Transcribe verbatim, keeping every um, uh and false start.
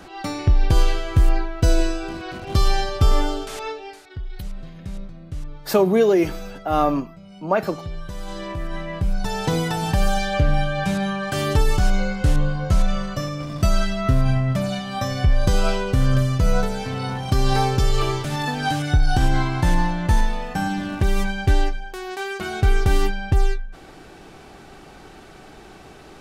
So really, um, Michael